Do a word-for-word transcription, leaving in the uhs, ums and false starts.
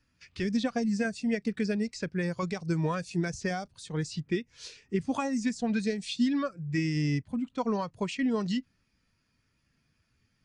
qui avait déjà réalisé un film il y a quelques années qui s'appelait Regarde-moi, un film assez âpre sur les cités. Et pour réaliser son deuxième film, des producteurs l'ont approché, lui ont dit